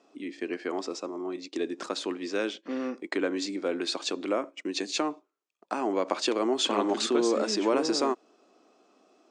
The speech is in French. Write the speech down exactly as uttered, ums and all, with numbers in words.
il fait référence à sa maman, il dit qu'il a des traces sur le visage mmh. et que la musique va le sortir de là. Je me dis tiens, ah on va partir vraiment sur ah, un morceau passé, assez voilà, c'est ça.